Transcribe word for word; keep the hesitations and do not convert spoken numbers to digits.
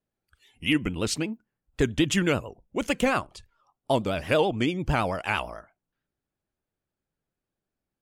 You've been listening to Did You Know with the Count on the Hell Ming Power Hour.